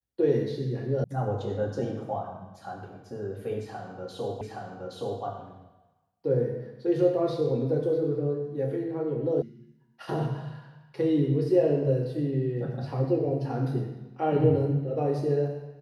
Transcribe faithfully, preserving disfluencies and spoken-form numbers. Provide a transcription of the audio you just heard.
对，是炎热。那我觉得这一款产品是非常的受非常的受欢迎。对，所以说当时我们在做这个时候也非常有乐可以无限地去尝这款产品，二又能得到一些